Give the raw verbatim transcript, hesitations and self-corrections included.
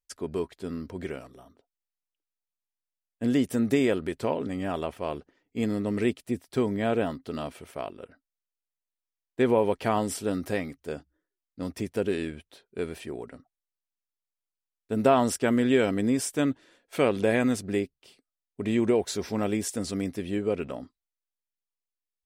Bukten på Grönland. En liten delbetalning i alla fall innan de riktigt tunga räntorna förfaller. Det var vad kanslern tänkte när hon tittade ut över fjorden. Den danska miljöministern följde hennes blick och det gjorde också journalisten som intervjuade dem.